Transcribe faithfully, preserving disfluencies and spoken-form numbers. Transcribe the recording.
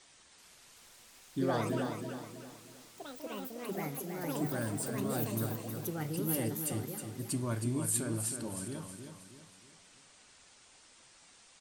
Immagina, tu pensi, immagina, tu metti e ti guardi l'inizio della storia.